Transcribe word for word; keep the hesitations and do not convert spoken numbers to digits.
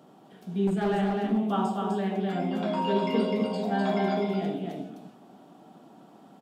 visa लैना passport लैके बिल्कुल